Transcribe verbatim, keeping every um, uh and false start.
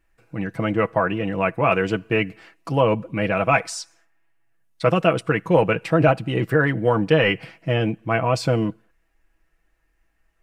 when you're coming to a party and you're like, wow, there's a big globe made out of ice. So I thought that was pretty cool, but it turned out to be a very warm day. And my awesome